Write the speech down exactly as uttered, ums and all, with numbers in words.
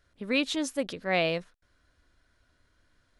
He reaches the grave.